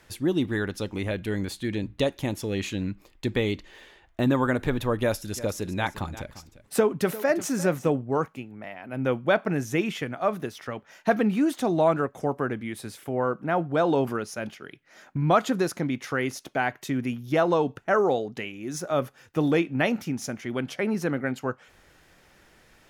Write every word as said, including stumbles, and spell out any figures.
This really reared its ugly head during the student debt cancellation debate. And then we're going to pivot to our guest to discuss yes, it in that context. In that context. So defenses of the working man and the weaponization of this trope have been used to launder corporate abuses for now well over a century. Much of this can be traced back to the yellow peril days of the late nineteenth century when Chinese immigrants were